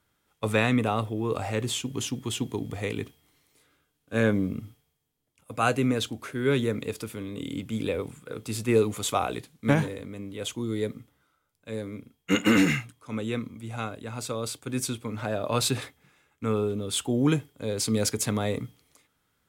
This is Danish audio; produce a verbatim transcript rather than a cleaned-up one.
at være i mit eget hoved og have det super, super, super ubehageligt. Øhm, og bare det med at skulle køre hjem efterfølgende i bil er jo, er jo decideret uforsvarligt, men, ja. øh, men jeg skulle jo hjem. Øhm, kommer hjem, vi har, jeg har så også, på det tidspunkt har jeg også noget, noget skole, øh, som jeg skal tage mig af.